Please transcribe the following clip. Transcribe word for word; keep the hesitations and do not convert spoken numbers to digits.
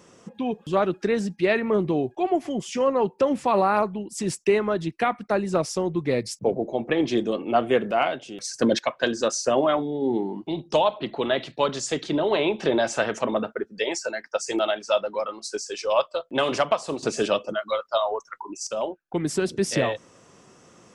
O usuário treze Pierre mandou: como funciona o tão falado sistema de capitalização do Guedes? Pouco compreendido. Na verdade, o sistema de capitalização é um, um tópico, né, que pode ser que não entre nessa reforma da Previdência, né, que está sendo analisada agora no C C J. Não, já passou no C C J, né? Agora está na outra comissão. Comissão especial. É...